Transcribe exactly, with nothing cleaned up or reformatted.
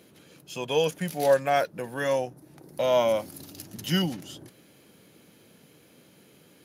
So those people are not the real uh, Jews.